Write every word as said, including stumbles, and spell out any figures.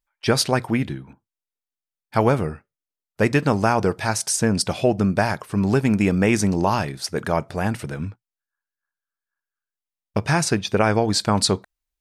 just like we do. However, they didn't allow their past sins to hold them back from living the amazing lives that God planned for them. A passage that I've always found so